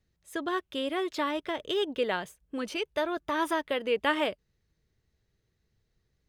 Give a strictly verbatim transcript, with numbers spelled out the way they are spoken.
सुबह केरल चाय का एक गिलास मुझे तरोताजा कर देता है।